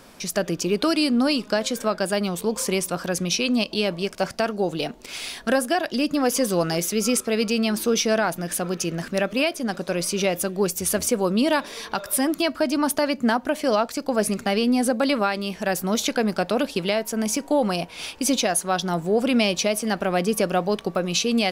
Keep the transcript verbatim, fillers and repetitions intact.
чистоты территории, но и качества оказания услуг в средствах размещения и объектах торговли. В разгар летнего сезона и в связи с проведением в Сочи разных событийных мероприятий, на которые съезжаются гости со всего мира, акцент необходимо ставить на профилактику возникновения заболеваний, разносчиками которых являются насекомые. И сейчас важно вовремя и тщательно проводить обработку помещения